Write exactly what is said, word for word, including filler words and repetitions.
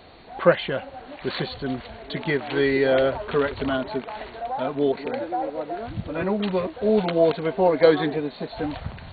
pressure the system to give the uh, correct amount of uh, watering. And then all the all the water before it goes into the system